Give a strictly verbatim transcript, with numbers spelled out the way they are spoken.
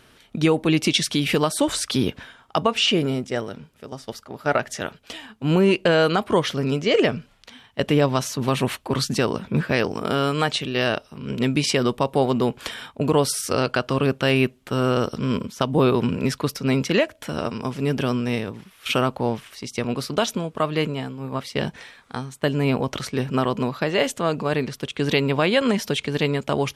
геополитические и философские, обобщения делаем философского характера. Мы э, на прошлой неделе, это я вас ввожу в курс дела, Михаил, э, начали беседу по поводу угроз, которые таит э, собой искусственный интеллект, э, внедренный широко в систему государственного управления, ну и во все остальные отрасли народного хозяйства. Говорили с точки зрения военной, с точки зрения того, что